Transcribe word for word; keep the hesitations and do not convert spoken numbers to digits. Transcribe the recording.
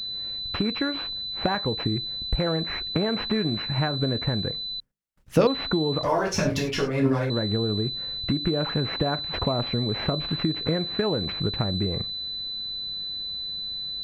Teachers, faculty, parents, and students have been attending. Those schools are attempting to remain running regularly. D P S has staffed its classroom with substitutes and fill-ins for the time being.